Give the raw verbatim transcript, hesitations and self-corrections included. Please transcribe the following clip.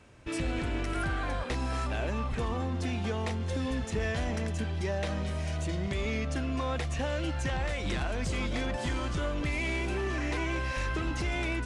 แต่พร้อมจะยอมทุ่มเททุกอย่างที่มีจนหมดทั้งใจอยากจะหยุดอยู่ตรงนี้ตรงที่